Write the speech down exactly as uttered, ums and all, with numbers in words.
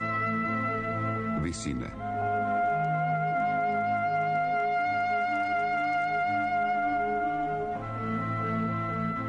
Visine.